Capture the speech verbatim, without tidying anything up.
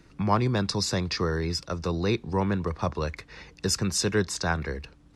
Monumental sanctuaries of the late Roman Republic is considered standard.